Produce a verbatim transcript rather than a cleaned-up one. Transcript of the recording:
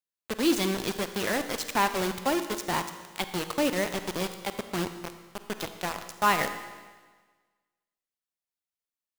The reason is that the Earth is traveling twice as fast at the equator as it is at the point where the projectile is fired.